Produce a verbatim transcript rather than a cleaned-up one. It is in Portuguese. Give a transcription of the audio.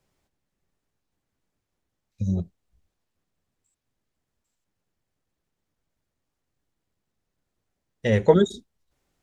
Sim. É, como eu,